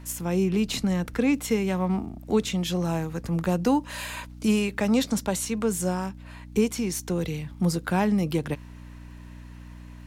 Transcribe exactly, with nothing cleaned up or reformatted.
свои личные открытия. Я вам очень желаю в этом году. И, конечно, спасибо за эти истории музыкальной географии.